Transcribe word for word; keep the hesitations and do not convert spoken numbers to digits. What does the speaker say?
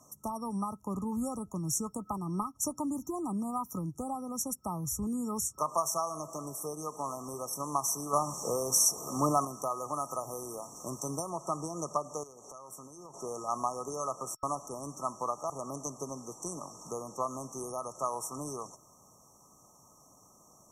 Estado Marco Rubio reconoció que Panamá se convirtió en la nueva frontera de los Estados Unidos. Lo que ha pasado en este hemisferio con la inmigración masiva es muy lamentable, es una tragedia. Entendemos también de parte de Estados Unidos que la mayoría de las personas que entran por acá realmente tienen el destino de eventualmente llegar a Estados Unidos.